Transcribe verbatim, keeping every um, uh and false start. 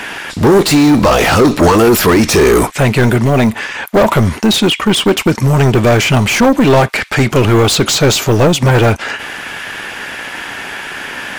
Brought to you by Hope one oh three point two. Thank you and good morning. Welcome. This is Chris Witts with Morning Devotion. I'm sure we like people who are successful. Those made a